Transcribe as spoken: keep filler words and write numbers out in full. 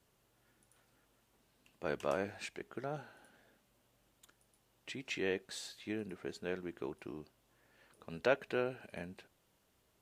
Bye bye Specula. G G X, here in the Fresnel we go to Conductor and